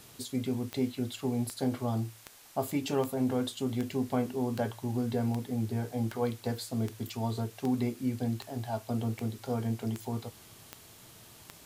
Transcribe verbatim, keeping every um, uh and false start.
This video would take you through Instant Run, a feature of Android Studio two point oh that Google demoed in their Android Dev Summit, which was a two-day event and happened on twenty-third and twenty-fourth of